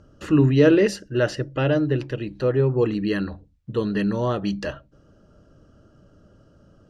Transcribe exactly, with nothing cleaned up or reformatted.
Fluviales la separan del territorio boliviano, donde no habita.